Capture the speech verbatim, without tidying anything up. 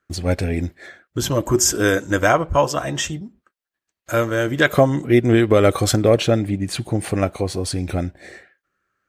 und so weiter reden. Müssen wir mal kurz äh, eine Werbepause einschieben. Äh, wenn wir wiederkommen, reden wir über Lacrosse in Deutschland, wie die Zukunft von Lacrosse aussehen kann.